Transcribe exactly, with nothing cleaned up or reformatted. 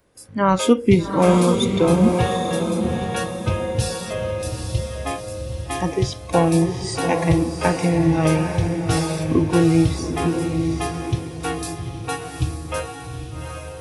Our soup is almost done. At this point, I can add in my ugu leaves.